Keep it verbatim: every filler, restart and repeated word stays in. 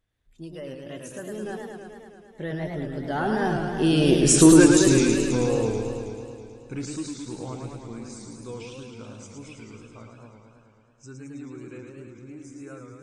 Knjiga je predstavljena pre nekoliko dana i sudeći po prisustvu onih koji su došli da slušaju tako zanimljivo i redko knjizi,